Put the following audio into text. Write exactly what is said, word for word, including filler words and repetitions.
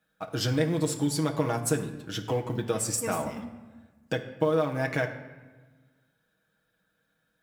že nech mu to skúsim ako naceniť, že koľko by to asi stálo. Jasne. Tak povedal nejaká